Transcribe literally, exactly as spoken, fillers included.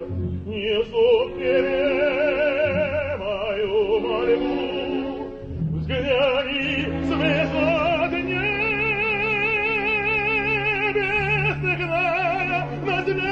Io so querema io malevu Zgniani svezadnie Bez